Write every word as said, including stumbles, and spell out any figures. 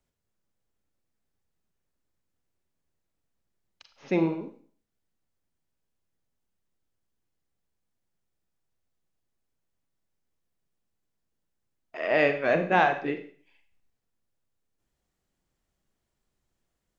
Sim, é verdade.